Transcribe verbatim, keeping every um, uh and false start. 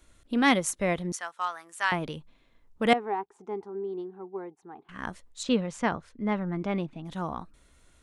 He might have spared himself all anxiety. Whatever accidental meaning her words might have, she herself never meant anything at all.